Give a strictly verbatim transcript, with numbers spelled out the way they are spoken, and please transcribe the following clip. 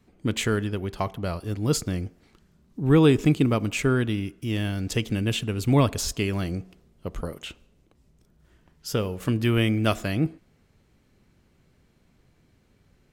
maturity that we talked about in listening, really thinking about maturity in taking initiative is more like a scaling approach. So from doing nothing